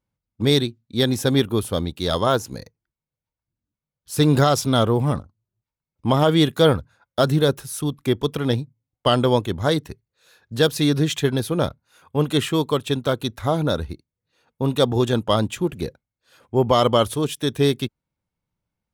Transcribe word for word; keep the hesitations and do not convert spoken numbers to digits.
मेरी यानी समीर गोस्वामी की आवाज में। सिंहासनारोहण। महावीर कर्ण अधिरथ सूत के पुत्र नहीं, पांडवों के भाई थे। जब से युधिष्ठिर ने सुना, उनके शोक और चिंता की थाह न रही। उनका भोजन पान छूट गया। वो बार बार सोचते थे कि